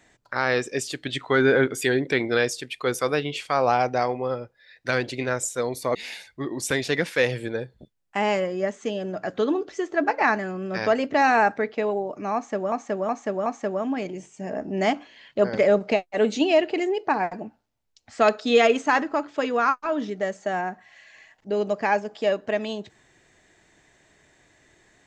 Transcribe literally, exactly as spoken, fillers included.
Ah, esse, esse tipo de coisa, eu- assim, eu entendo, né? Esse tipo de coisa, só da gente falar, dá uma, dá uma indignação, só o, o sangue chega ferve, né? É, e assim, no- todo mundo precisa trabalhar, né? Eu não tô É, ali pra, porque eu, nossa, eu amo, nossa, eu amo, nossa, eu amo, nossa, eu amo eles, eh, né? Eu, é. pre- eu quero o dinheiro que eles me pagam. Só que aí, sabe qual que foi o auge dessa, do, no caso, que para mim,